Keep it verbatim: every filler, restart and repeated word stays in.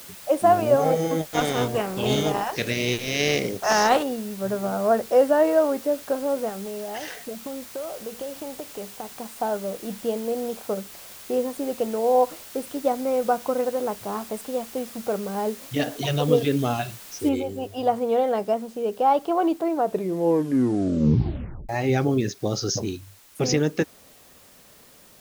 He sabido muchas cosas de ¿Cómo amigas. crees? Ay, por favor, he sabido muchas cosas de amigas, de justo, de que hay gente que está casado y tienen hijos. Y es así de que no, es que ya me va a correr de la casa, es que ya estoy súper mal. Ya, ya andamos bien mal. Sí, sí, sí. Y Sí. la señora en la casa así de que, ay, qué bonito mi matrimonio. Ay, amo a mi esposo, sí. Por si Sí, no te